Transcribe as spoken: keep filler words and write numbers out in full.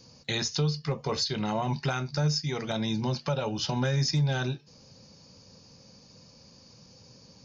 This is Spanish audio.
Estos proporcionaban plantas y organismos para uso medicinal.